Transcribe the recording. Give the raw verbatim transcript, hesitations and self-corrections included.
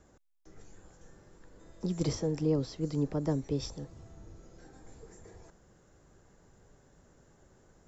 idris and leos виду не подам песня